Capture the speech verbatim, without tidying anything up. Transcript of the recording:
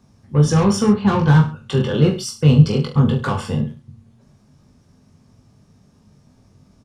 was also held up to the lips painted on the coffin.